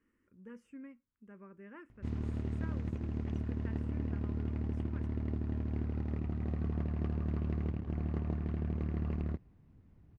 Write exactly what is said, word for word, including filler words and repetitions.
d'assumer d'avoir des rêves, parce que c'est ça aussi. Est-ce que tu assumes d'avoir de l'ambition? Est-ce que...